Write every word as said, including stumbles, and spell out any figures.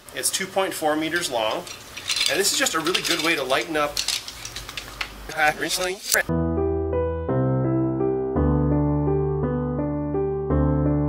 It's two point four meters long, and this is just a really good way to lighten up